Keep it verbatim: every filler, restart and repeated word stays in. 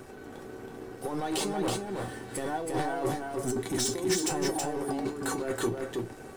on my camera, and I will have the exposure timer corrected.